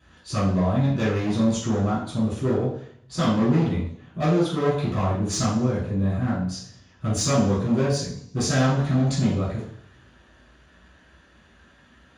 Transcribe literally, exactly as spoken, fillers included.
Some lying at their ease on straw mats on the floor, some were reading, others were occupied with some work in their hands, and some were conversing, the sound coming to me like a